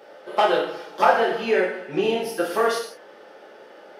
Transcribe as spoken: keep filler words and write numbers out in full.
Qadr. Qadr here means the first